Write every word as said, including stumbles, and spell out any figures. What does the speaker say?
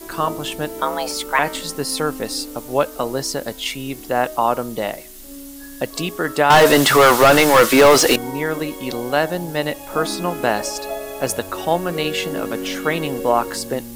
accomplishment only scratches the surface of what Alyssa achieved that autumn day. A deeper dive into her running reveals a nearly eleven minute personal best as the culmination of a training block spent